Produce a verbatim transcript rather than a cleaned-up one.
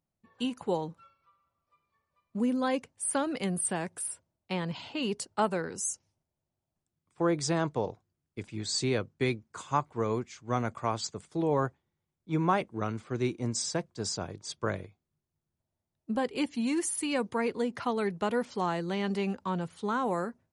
Equal. We like some insects and hate others. For example, if you see a big cockroach run across the floor, you might run for the insecticide spray. But if you see a brightly colored butterfly landing on a flower,